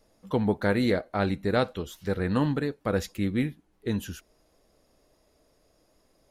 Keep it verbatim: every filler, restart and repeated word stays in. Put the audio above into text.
Convocaría a literatos de renombre para escribir en sus